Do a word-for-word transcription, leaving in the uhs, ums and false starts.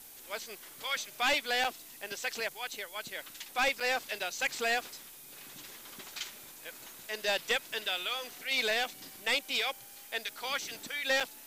Listen, caution, five left and the six left. Watch here, watch here. Five left and the six left. In the dip and the long three left. ninety up and the caution two left.